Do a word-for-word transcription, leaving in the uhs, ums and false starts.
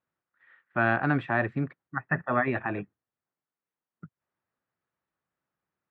فأنا مش عارف يمكن محتاج توعية حاليًا.